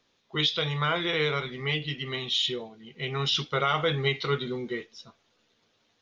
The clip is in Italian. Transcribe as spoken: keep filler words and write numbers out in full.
Questo animale era di medie dimensioni e non superava il metro di lunghezza.